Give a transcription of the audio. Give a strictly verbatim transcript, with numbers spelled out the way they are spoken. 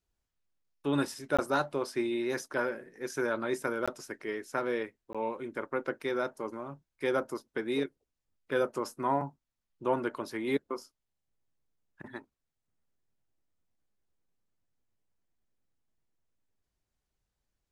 Tú necesitas datos y es ca- ese analista de datos el que sabe o interpreta qué datos, ¿no? ¿Qué datos pedir, qué datos no, dónde conseguirlos?